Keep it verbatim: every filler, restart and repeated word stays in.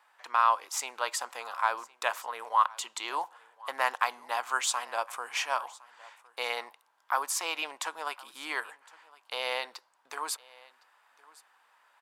them out. It seemed like something I would definitely want to do, and then I never signed up for a show. And I would say it even took me like a year, and there was